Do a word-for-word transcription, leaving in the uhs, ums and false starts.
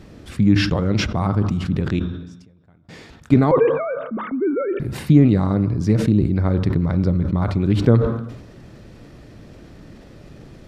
viel Steuern spare, die ich wieder reinvestieren kann. Genau in vielen Jahren sehr viele Inhalte gemeinsam mit Martin Richter.